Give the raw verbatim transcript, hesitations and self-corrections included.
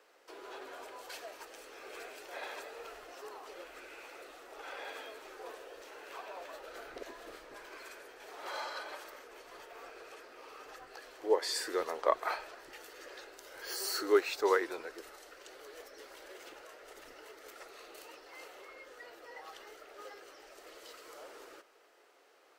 オアシスがなんかすごい人がいるんだけど、